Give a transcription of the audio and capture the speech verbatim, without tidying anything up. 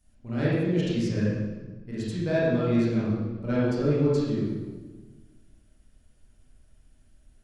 When I had finished, he said, "It is too bad the money is gone, but I will tell you what to do.